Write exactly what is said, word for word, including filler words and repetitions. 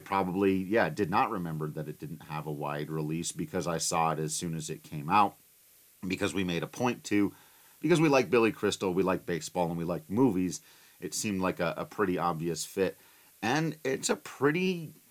probably, yeah, did not remember that it didn't have a wide release because I saw it as soon as it came out, because we made a point to, because we like Billy Crystal, we like baseball, and we like movies. It seemed like a, a pretty obvious fit. And it's a pretty